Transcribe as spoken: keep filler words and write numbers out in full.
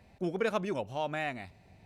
กูก็ไม่ได้เข้าไปยุ่งกับพ่อแม่ไง